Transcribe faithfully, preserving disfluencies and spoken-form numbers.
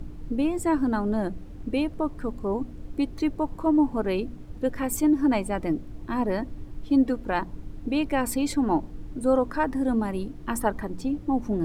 बे जाहोनावनो बे पक्षखौ पितृपक्ष महरै रोखासिन होनाय जादों आरो हिन्दुफ्रा बे गासै समाव जर'खा धोरोमारि आसारखान्थि मावफुङो।